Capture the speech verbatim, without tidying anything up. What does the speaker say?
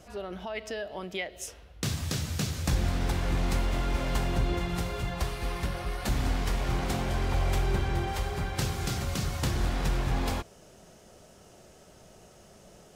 sondern heute und jetzt.